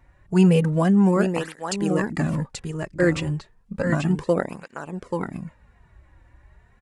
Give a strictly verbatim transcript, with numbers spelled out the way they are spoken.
We made one more we made one to be let go, to be let go. Urgent, but urgent, not imploring, but not imploring.